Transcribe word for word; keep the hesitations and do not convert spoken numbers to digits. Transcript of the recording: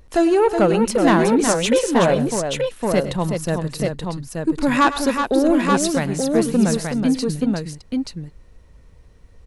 So you are going to marry Miss Trefoil, said Tom Surbiton, who perhaps of all his friends was the most intimate.